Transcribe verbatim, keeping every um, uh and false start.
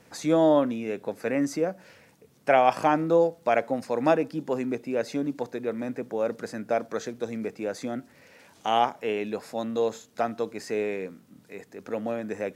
y de conferencia, trabajando para conformar equipos de investigación y posteriormente poder presentar proyectos de investigación a eh, los fondos tanto que se este, promueven desde aquí.